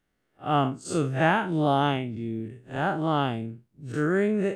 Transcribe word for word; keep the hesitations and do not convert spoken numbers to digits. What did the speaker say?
Um, so that line, dude, that line, during the